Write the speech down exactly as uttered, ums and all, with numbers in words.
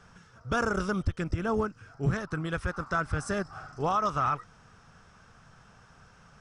برر ذمتك انت الاول وهات الملفات نتاع الفساد واعرضها على